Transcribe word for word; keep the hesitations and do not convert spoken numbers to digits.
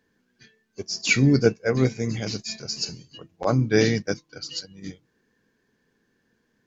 It's true that everything has its destiny, but one day that destiny